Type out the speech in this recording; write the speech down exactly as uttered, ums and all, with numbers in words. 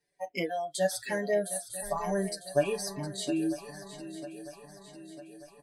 It'll just kind of fall into place once you